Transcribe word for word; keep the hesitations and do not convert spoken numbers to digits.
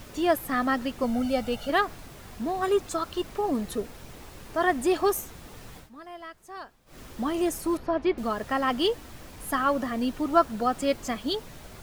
वित्तीय सामग्रीको मूल्य देखेर म अलि चकित पो हुन्छु। तर जे होस्, मलाई लाग्छ मैले सुसज्जित घरका लागि सावधानीपूर्वक बजेट चाहिँ